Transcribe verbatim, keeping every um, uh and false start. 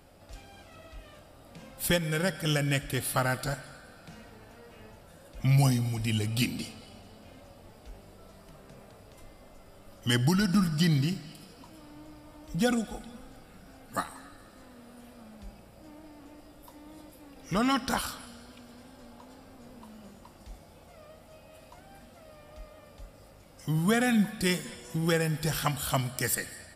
fenn rekk la nekke farata mooy mu di la gindi mais bu la dul gindi jaru ko waaw looloo tax werante werante xam-xam kese